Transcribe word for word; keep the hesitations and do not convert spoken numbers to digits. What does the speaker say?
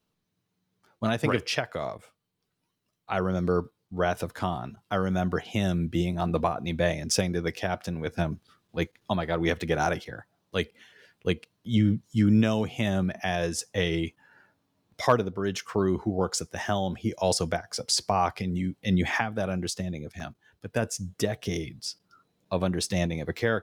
When I think right. of Chekhov, I remember Wrath of Khan. I remember him being on the Botany Bay and saying to the captain with him, like, oh my God, we have to get out of here. Like, like you, you know him as a part of the bridge crew who works at the helm. He also backs up Spock, and you, and you have that understanding of him, but that's decades of understanding of a character.